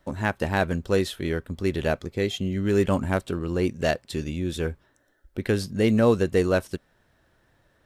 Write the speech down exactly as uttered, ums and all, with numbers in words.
have to have in place for your completed application. You really don't have to relate that to the user, because they know that they left the